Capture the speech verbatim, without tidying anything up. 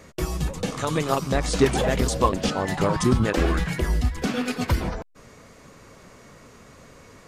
Coming up next, it's Mega Sponge on Cartoon Network.